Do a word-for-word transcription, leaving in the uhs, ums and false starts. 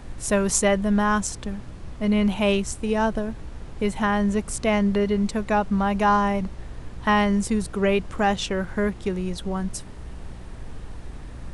So said the master, and in haste the other, his hands extended and took up my guide, hands whose great pressure Hercules once